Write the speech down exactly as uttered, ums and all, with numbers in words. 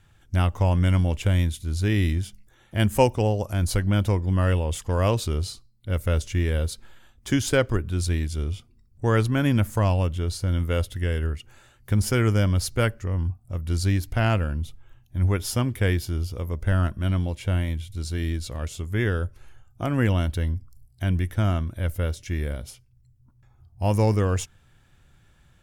now called minimal change disease, and focal and segmental glomerulosclerosis, F S G S, two separate diseases, whereas many nephrologists and investigators consider them a spectrum of disease patterns in which some cases of apparent minimal change disease are severe, unrelenting, and become F S G S. Although there are